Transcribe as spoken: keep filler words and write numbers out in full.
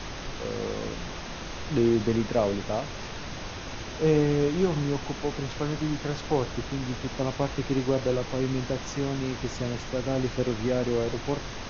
uh, de, dell'idraulica. E io mi occupo principalmente di trasporti, quindi tutta la parte che riguarda le pavimentazioni, che siano stradali, ferroviarie o aeroportuali.